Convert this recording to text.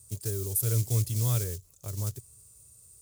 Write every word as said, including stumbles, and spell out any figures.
îl oferă în continuare armatei